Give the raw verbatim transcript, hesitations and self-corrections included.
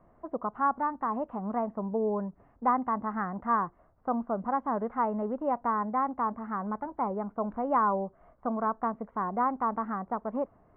สุขภาพร่างกายให้แข็งแรงสมบูรณ์ด้านการทหารค่ะทรงสนพระราชฤทัยในวิทยาการด้านการทหารมาตั้งแต่ยังทรงพระเยาว์ทรงรับการศึกษาด้านการทหารจากประเทศ